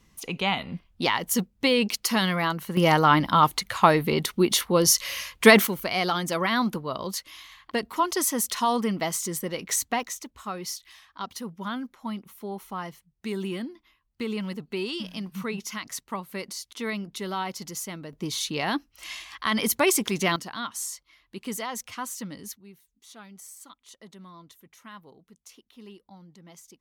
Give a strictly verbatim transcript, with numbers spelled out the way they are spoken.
again. Yeah, it's a big turnaround for the airline after COVID, which was dreadful for airlines around the world. But Qantas has told investors that it expects to post up to one point four five billion, billion with a B, in pre-tax profit during July to December this year. And it's basically down to us because as customers, we've shown such a demand for travel, particularly on domestic